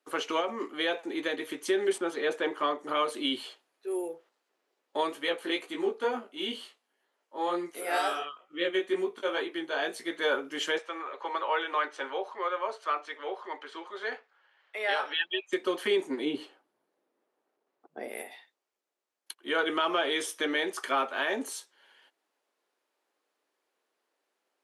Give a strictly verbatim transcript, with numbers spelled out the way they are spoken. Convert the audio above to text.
verstorben werden, identifizieren müssen als erster im Krankenhaus? Ich. Du. Und wer pflegt die Mutter? Ich. Und ja. äh, wer wird die Mutter? Weil ich bin der Einzige, der, die Schwestern kommen alle neunzehn Wochen oder was? zwanzig Wochen und besuchen sie. Ja. ja wer wird sie dort finden? Ich. Okay. Ja, die Mama ist Demenzgrad eins.